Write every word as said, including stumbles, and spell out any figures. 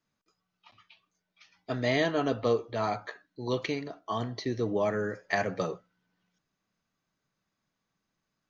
A man on a boat dock looking onto the water at a boat.